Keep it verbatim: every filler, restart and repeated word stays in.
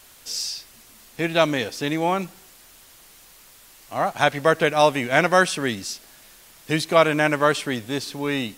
Who did I miss? Anyone? All right. Happy birthday to all of you. Anniversaries. Who's got an anniversary this week?